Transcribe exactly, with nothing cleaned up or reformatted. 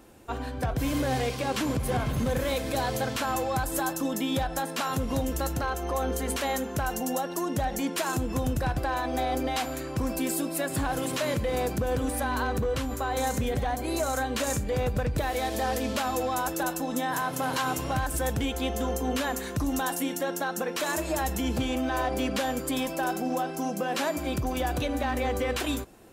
Tapi mereka buta, mereka tertawa saat ku di atas panggung. Tetap konsisten, tak buatku jadi canggung. Kata nenek, kunci sukses harus pede. Berusaha berupaya biar jadi orang gede. Berkarya dari bawah, tak punya apa-apa. Sedikit dukungan, ku masih tetap berkarya. Dihina, dibenci, tak buatku berhenti. Ku yakin karya Jetri